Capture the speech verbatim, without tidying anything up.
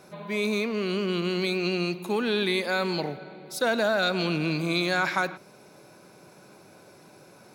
بهم من كل أمر سلام هي حتى